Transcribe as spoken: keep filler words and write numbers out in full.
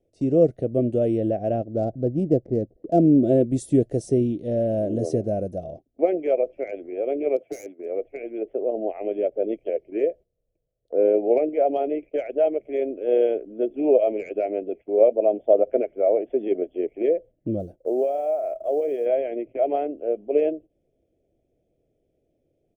تیرۆرکە بەم دوایە لە عێراقدا بەدی دەکرێت ئەم بیست و یەک کەسەی لە سێدارە داوە ڕەنگە ڕەتفعل بێ ڕەنگە ڕەتفعل بێ ڕەتفعل بێ لەسەر ئەم عەمەلیاتانەی کاکرێ وڕەنگە ئەمانەی کە ئەعدامەکرێن لە زوو ئەمر ئەعدامیان دەچووە بەڵام مسادەقە نەکراوە ئێستا جێبەجێکرێ و ئەوەیە یعنی کە ئەمان بڵێن